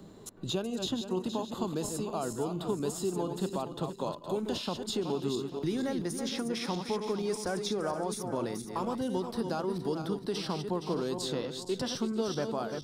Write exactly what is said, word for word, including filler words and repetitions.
জানিয়েছেন প্রতিপক্ষ মেসি আর বন্ধু মেসির মধ্যে পার্থক্য কোনটা সবচেয়ে মধুর। লিওনেল মেসির সঙ্গে সম্পর্ক নিয়ে সার্জিও রামোস বলেন, আমাদের মধ্যে দারুণ বন্ধুত্বের সম্পর্ক রয়েছে, এটা সুন্দর ব্যাপার।